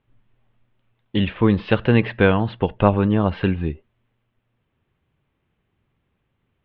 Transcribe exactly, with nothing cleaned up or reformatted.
Il faut une certaine expérience pour parvenir à s'élever.